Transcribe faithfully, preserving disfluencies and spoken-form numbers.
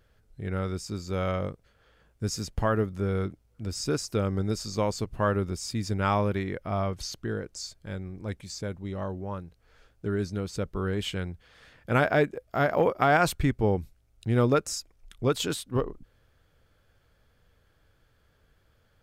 You know, this is uh, this is part of the the system, and this is also part of the seasonality of spirits. And like you said, we are one. There is no separation. And I I I, I ask people, you know, let's let's just